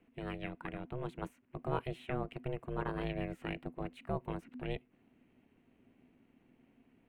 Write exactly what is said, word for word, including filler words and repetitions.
柳岡亮と申します。僕は一生お客に困らないウェブサイト構築をコンセプトに